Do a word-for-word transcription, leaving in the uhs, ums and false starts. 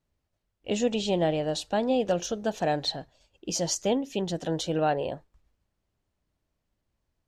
És originària d'Espanya i del sud de França i s'estén fins a Transsilvània.